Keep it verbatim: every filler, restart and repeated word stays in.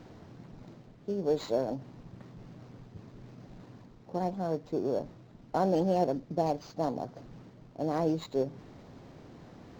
he was uh, quite hard to, uh, I mean, he had a bad stomach, and I used to